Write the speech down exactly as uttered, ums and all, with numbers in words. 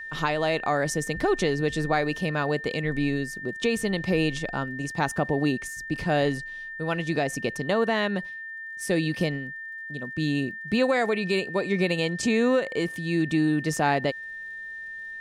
highlight our assistant coaches, which is why we came out with the interviews with Jason and Paige um, these past couple weeks, because we wanted you guys to get to know them so you can, you know, be be aware of what you're getting, what you're getting into if you do decide that